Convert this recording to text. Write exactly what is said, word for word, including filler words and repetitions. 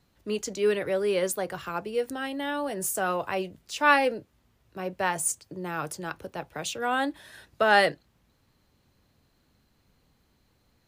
me to do, and it really is like a hobby of mine now. And so I try my best now to not put that pressure on, but